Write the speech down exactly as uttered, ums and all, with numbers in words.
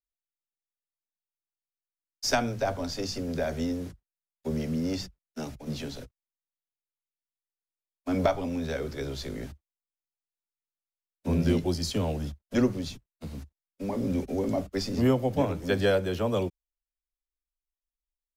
Ça m'a pensé si David, Premier ministre, dans condition ça. Moi, je ne vais pas prendre mon très au sérieux. De l'opposition, on dit. De l'opposition. Mm-hmm. Moi, je vais préciser. Oui, on comprend. C'est-à-dire, il y a des gens dans l'opposition.